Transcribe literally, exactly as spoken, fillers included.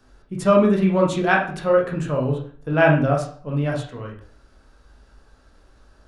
He told me that he wants you at the turret controls to land us on the asteroid.